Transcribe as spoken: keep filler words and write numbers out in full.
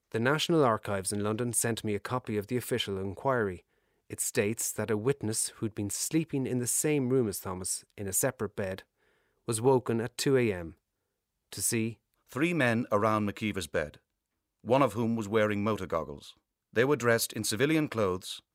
The National Archives in London sent me a copy of the official inquiry. It states that a witness who'd been sleeping in the same room as Thomas, in a separate bed, was woken at two a m to see three men around McKeever's bed, one of whom was wearing motor goggles. They were dressed in civilian clothes